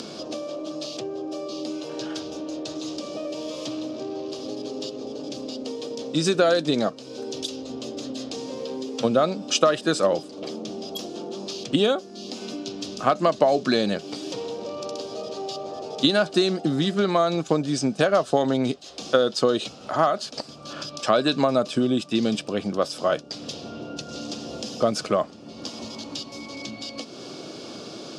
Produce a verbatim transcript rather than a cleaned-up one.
Diese drei Dinger. Und dann steigt es auf. Hier hat man Baupläne. Je nachdem, wie viel man von diesem Terraforming-Zeug äh, hat, schaltet man natürlich dementsprechend was frei. Ganz klar.